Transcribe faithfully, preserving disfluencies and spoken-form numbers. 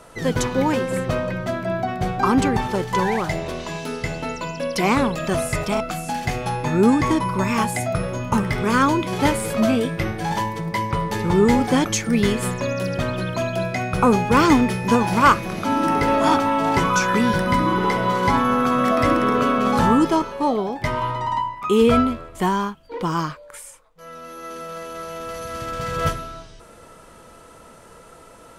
The toys. Under the door. Down the steps. Through the grass. Around the snake. Through the trees. Around the rock. Up the tree. Through the hole. In the box.